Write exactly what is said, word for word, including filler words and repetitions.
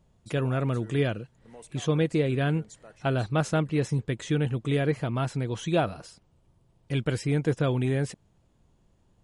un arma nuclear y somete a Irán a las más amplias inspecciones nucleares jamás negociadas. El presidente estadounidense